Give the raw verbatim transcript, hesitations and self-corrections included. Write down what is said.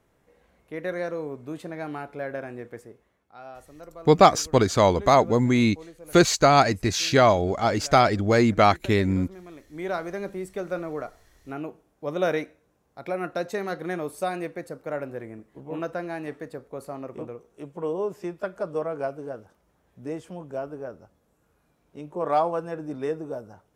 Well, that's what it's all about. When we first started this show, uh, it started way back in... అట్లా నా touch అయ్యాక నేను వస్తా అని చెప్పి చెప్పుకురావడం జరిగింది. ఉన్నతంగా అని చెప్పి చెప్పుకొస్తా ఉన్నారు కొందరు. ఇప్పుడు సీతక్క దొర కాదు కదా, దేశ్ముఖ్ కాదు కదా, ఇంకో రావు అనేది లేదు కదా.